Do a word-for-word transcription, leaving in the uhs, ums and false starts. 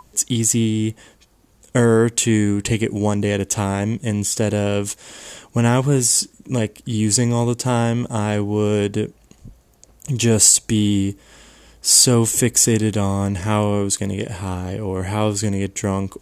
It's easier to take it one day at a time instead of when I was like using all the time, I would just be so fixated on how I was going to get high or how I was going to get drunk